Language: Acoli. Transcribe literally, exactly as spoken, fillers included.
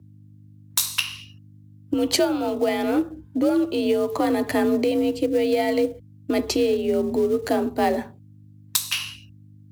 Muco me gweno dwong i yo kona ka mudini ki bene yadi ma tye i yo gulu Kampala.